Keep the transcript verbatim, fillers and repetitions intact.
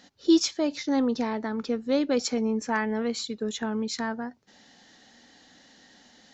هیچ فکر نمی‌کردم که وی به چنین سرنوشتی دچار می‌شود.